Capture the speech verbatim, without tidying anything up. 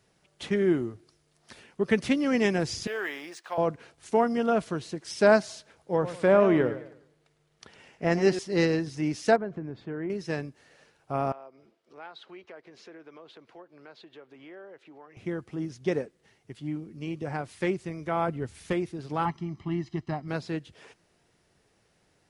two. We're continuing in a series called Formula for Success or, or Failure. failure. And this is the seventh in the series. And um, last week I considered the most important message of the year. If you weren't here, please get it. If you need to have faith in God, your faith is lacking, please get that message.